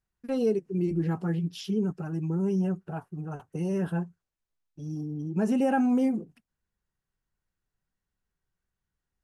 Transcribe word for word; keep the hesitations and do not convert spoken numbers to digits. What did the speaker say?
levei ele comigo já para a Argentina, para a Alemanha, para a Inglaterra, e... mas ele era meio